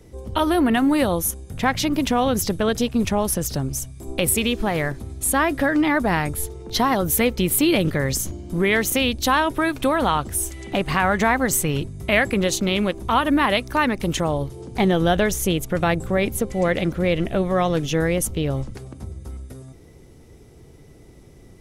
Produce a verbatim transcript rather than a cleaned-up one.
Aluminum wheels, traction control and stability control systems, a C D player, side curtain airbags, child safety seat anchors, rear seat child-proof door locks, a power driver's seat, air conditioning with automatic climate control, and the leather seats provide great support and create an overall luxurious feel.